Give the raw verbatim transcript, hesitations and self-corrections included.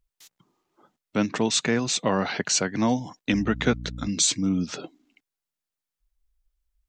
Ventral scales are hexagonal, imbricate and smooth.